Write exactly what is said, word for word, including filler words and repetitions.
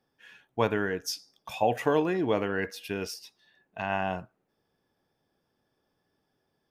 whether it's culturally, whether it's just uh,